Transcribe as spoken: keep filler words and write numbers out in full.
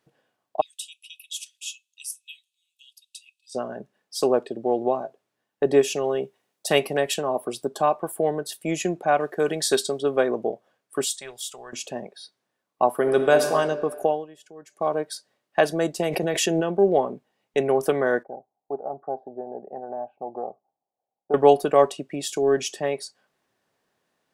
R T P construction is the number one bolt-on tank design selected worldwide. Additionally, Tank Connection offers the top performance fusion powder coating systems available for steel storage tanks. Offering the best lineup of quality storage products has made Tank Connection number one in North America with unprecedented international growth. Their bolted R T P storage tanks